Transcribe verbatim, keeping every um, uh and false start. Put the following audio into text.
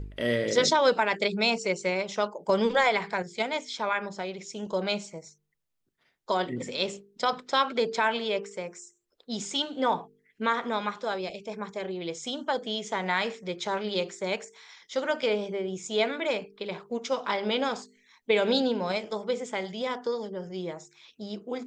Yo Eh, ya voy para tres meses, ¿eh? Yo co- con una de las canciones ya vamos a ir cinco meses. Con, es, sí. es Talk Talk de Charlie X C X. Y sin, no, más, no, más todavía, este es más terrible. Sympathy is a Knife de Charlie X C X. Yo creo que desde diciembre que la escucho al menos, pero mínimo, ¿eh? Dos veces al día, todos los días. Y